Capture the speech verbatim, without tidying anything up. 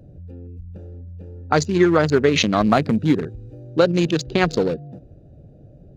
I see your reservation on my computer. Let me just cancel it.